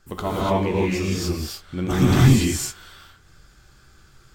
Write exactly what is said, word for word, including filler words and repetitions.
for comic books in the nineties.